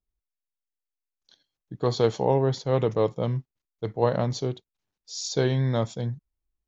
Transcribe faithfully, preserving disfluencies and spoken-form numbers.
"Because I've always heard about them," the boy answered, saying nothing.